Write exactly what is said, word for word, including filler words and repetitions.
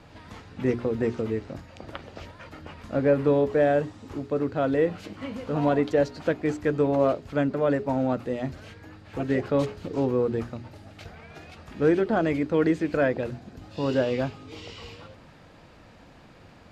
देखो देखो देखो, अगर दो पैर ऊपर उठा ले तो हमारी चेस्ट तक इसके दो फ्रंट वाले पाँव आते हैं। तो देखो ओ वो देखो, रोहित उठाने की थोड़ी सी ट्राई कर, हो जाएगा।